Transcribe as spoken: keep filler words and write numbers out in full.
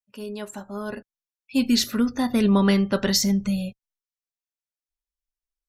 pequeño favor y disfruta del momento presente.